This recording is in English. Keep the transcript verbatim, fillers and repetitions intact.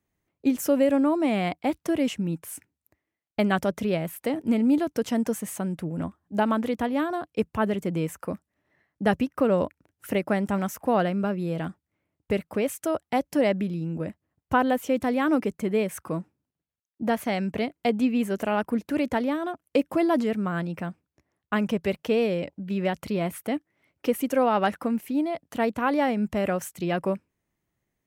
Il suo vero nome è Ettore Schmitz. È nato a Trieste nel milleottocentosessantuno, da madre italiana e padre tedesco. Da piccolo frequenta una scuola in Baviera. Per questo Ettore è bilingue, parla sia italiano che tedesco. Da sempre è diviso tra la cultura italiana e quella germanica, anche perché vive a Trieste, che si trovava al confine tra Italia e Impero austriaco.